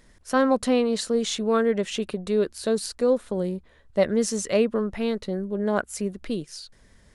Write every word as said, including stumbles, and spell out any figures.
Simultaneously, she wondered if she could do it so skillfully that Missus Abram Panton would not see the piece.